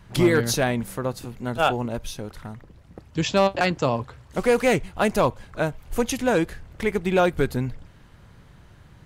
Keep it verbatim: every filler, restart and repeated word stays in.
geared zijn voordat we naar de ja. volgende episode gaan. Doe snel eindtalk. Oké, okay, oké, okay, eindtalk. Uh, vond je het leuk? Klik op die like button.